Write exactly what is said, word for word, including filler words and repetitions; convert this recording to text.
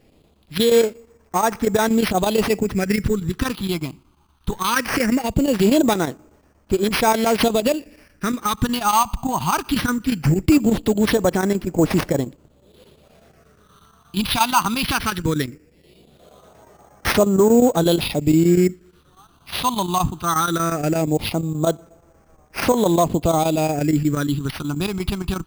ये आज के बयान में इस हवाले से कुछ मदरी फूल जिक्र किए गए, तो आज से हम अपने ज़हन बनाएं कि इंशाअल्लाह अज़्ज़ा वजल हम अपने आप को हर किस्म की झूठी गुफ्तगू से बचाने की कोशिश करेंगे। इंशाअल्लाह हमेशा सच बोलेंगे। सल्लू अलल हबीब सल्लल्लाहु तआला अला मुहम्मद सल्लल्लाहु तआला अलैहि वसल्लम। मेरे मीठे मीठे और